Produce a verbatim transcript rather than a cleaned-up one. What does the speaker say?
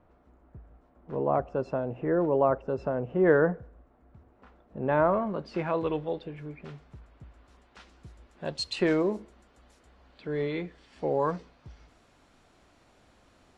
We'll lock this on here. We'll lock this on here. And now let's see how little voltage we can. That's two, three, four.